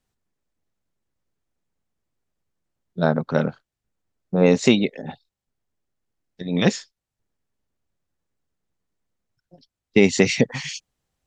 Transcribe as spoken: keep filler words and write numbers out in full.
Claro, claro. Eh, sí, eh, ¿el inglés? Sí, sí.